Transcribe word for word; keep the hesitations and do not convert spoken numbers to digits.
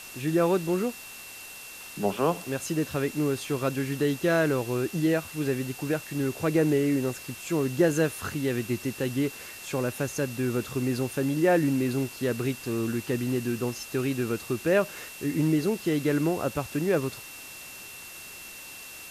Julien Roth, bonjour. Bonjour. Merci d'être avec nous sur Radio Judaïka. Alors euh, hier, vous avez découvert qu'une croix gammée, une inscription euh, Gaza Free avait été taguée sur la façade de votre maison familiale, une maison qui abrite euh, le cabinet de dentisterie de votre père, une maison qui a également appartenu à votre